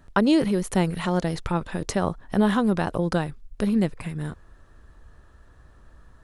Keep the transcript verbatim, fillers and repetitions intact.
I knew that he was staying at Halliday's private hotel, and I hung about all day, but he never came out.